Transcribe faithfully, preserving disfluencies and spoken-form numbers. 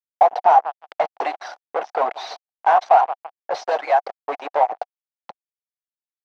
Ond pam, edrych, wrth gwrs, a pham, ystyried wedi bod.